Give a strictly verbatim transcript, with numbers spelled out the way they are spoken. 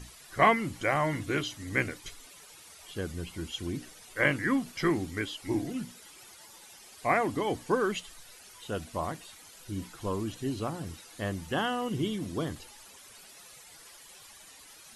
"Come down this minute," said Mister Sweet. "And you too, Miss Moon." "I'll go first," said Fox. He closed his eyes, and down he went.